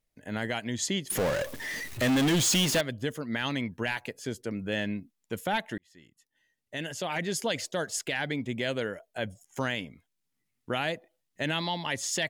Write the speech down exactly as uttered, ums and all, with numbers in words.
and I got new seats for it. And the new seats have a different mounting bracket system than the factory seats. And so I just like start scabbing together a frame, right? And I'm on my second